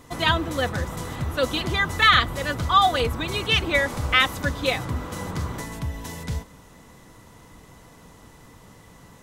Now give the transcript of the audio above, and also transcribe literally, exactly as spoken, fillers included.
Down delivers. So get here fast, and as always, when you get here, ask for Q.